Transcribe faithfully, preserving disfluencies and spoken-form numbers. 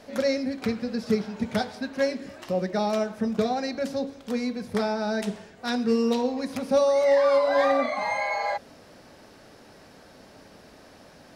Man who came to the station to catch the train saw the guard from Donnybristle wave his flag and blow his whistle.